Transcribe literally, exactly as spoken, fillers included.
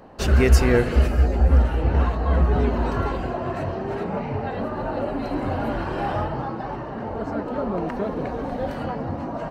She gets here.